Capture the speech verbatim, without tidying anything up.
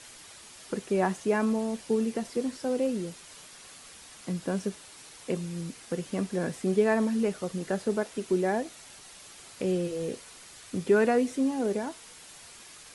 porque hacíamos publicaciones sobre ello. Entonces, en, por ejemplo, sin llegar más lejos, mi caso particular, eh, yo era diseñadora